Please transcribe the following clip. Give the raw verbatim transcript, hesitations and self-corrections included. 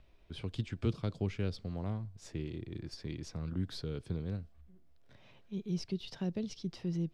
sur qui tu peux te raccrocher à ce moment-là, c'est, c'est, c'est un luxe phénoménal. Et est-ce que tu te rappelles ce qui te faisait